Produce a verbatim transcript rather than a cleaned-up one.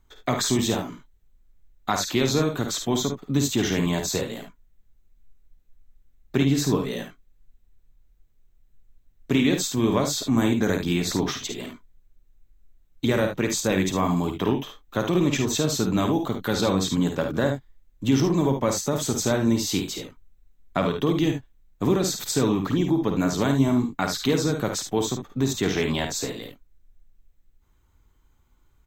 Аксузян. Аскеза как способ достижения цели. Предисловие. Приветствую вас, мои дорогие слушатели. Я рад представить вам мой труд, который начался с одного, как казалось мне тогда, дежурного поста в социальной сети, а в итоге вырос в целую книгу под названием «Аскеза как способ достижения цели».